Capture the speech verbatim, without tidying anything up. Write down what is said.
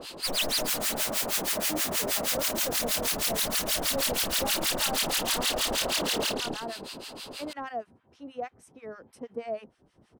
in and out of P D X here today.